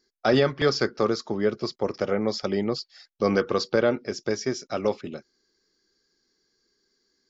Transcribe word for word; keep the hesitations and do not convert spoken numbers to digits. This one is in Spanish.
Hay amplios sectores cubiertos por terrenos salinos donde prosperan especies halófilas.